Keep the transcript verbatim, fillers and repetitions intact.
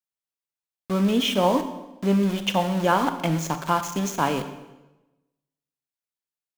Runme Shaw, Lim Yi Chong Yah, and Sarkasi Said.